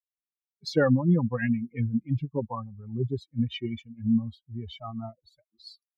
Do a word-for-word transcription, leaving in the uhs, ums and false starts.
Ceremonial branding is an integral part of religious initiation in most Vaishnava sects.